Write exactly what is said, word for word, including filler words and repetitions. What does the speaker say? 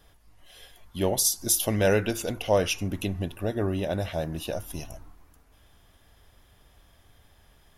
Joss ist von Meredith enttäuscht und beginnt mit Gregory eine heimliche Affäre.